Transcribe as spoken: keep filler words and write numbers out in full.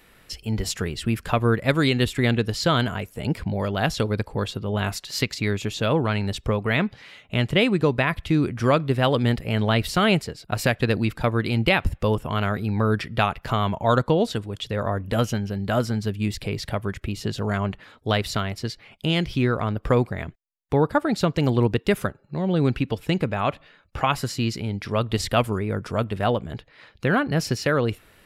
industries. We've covered every industry under the sun, I think, more or less, over the course of the last six years or so running this program. And today we go back to drug development and life sciences, a sector that we've covered in depth, both on our emerge dot com articles, of which there are dozens and dozens of use case coverage pieces around life sciences, and here on the program. But we're covering something a little bit different. Normally when people think about processes in drug discovery or drug development, they're not necessarily